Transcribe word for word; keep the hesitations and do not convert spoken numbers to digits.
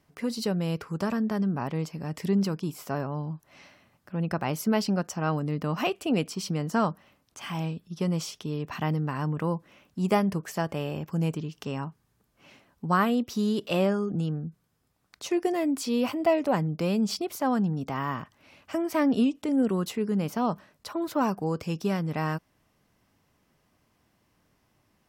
목표 지점에 도달한다는 말을 제가 들은 적이 있어요. 그러니까 말씀하신 것처럼 오늘도 화이팅 외치시면서 잘 이겨내시길 바라는 마음으로 이 단 독서대 보내드릴게요. 와이비엘님, 출근한 지 한 달도 안 된 신입사원입니다. 항상 일 등으로 출근해서 청소하고 대기하느라